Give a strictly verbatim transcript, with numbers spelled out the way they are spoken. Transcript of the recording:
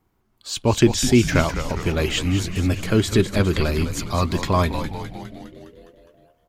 Spotted sea trout populations in the coasted Everglades are declining.